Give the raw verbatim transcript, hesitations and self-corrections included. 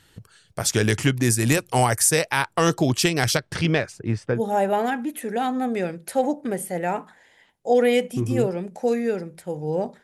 Parce que le club des élites ont accès à un coaching à chaque trimestre. Et Bu hayvanlar bir türlü anlamıyorum. Tavuk mesela oraya didiyorum, koyuyorum tavuğu.